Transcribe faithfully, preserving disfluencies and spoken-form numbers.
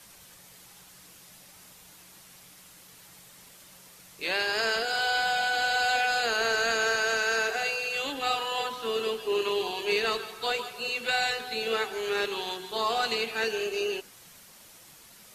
يا أيها الرسل كلوا من الطيبات واعملوا صالحا